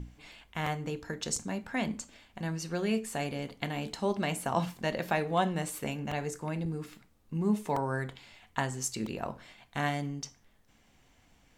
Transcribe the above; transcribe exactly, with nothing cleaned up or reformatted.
and they purchased my print. And I was really excited, and I told myself that if I won this thing, that I was going to move move forward as a studio. And